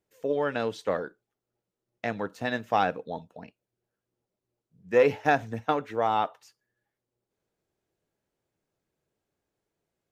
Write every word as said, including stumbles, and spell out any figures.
four and oh start and were ten and five at one point. They have now dropped